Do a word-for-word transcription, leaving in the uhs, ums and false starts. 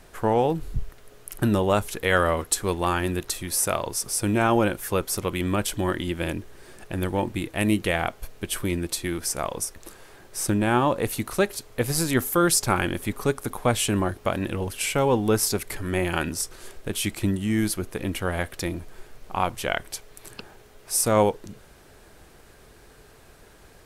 Scroll and the left arrow to align the two cells. So now when it flips, it'll be much more even and there won't be any gap between the two cells. So now if you clicked, if this is your first time, if you click the question mark button, it'll show a list of commands that you can use with the interacting object. So